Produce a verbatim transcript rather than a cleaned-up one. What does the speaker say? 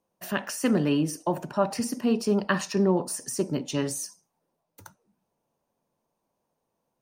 facsimiles of the participating astronauts' signatures.